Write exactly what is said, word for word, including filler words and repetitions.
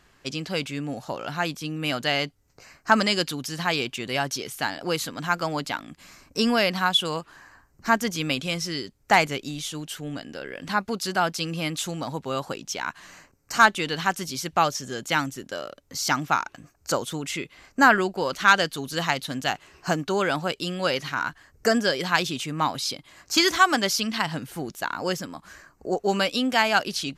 已经退居幕后了，他已经没有在他们那个组织，他也觉得要解散了。为什么？他跟我讲，因为他说他自己每天是带着遗书出门的人，他不知道今天出门会不会回家，他觉得他自己是抱持着这样子的想法走出去。那如果他的组织还存在，很多人会因为他跟着他一起去冒险。其实他们的心态很复杂，为什么？我我们应该要一起